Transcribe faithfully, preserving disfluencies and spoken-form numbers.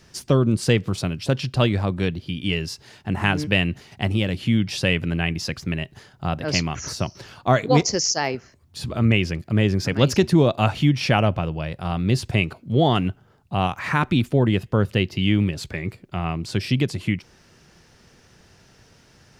third in save percentage. That should tell you how good he is and has mm-hmm. been. And he had a huge save in the ninety-sixth minute uh, that, that came up. So, all right. What we, a save. Amazing, amazing save. Amazing. Let's get to a, a huge shout out, by the way. Uh, Miss Pink, one, uh, happy fortieth birthday to you, Miss Pink. Um, so she gets a huge...